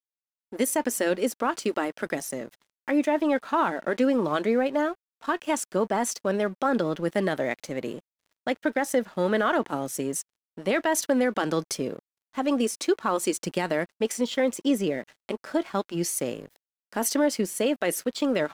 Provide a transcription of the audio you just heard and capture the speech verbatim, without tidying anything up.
This episode is brought to you by Progressive. Are you driving your car or doing laundry right now? Podcasts go best when they're bundled with another activity. Like Progressive home and auto policies, they're best when they're bundled too. Having these two policies together makes insurance easier and could help you save. Customers who save by switching their